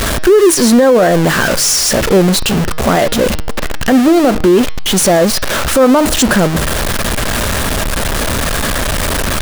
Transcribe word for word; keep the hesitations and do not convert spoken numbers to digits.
"Prudence is nowhere in the house," said Ormiston quietly, "and will not be, she says, for a month to come."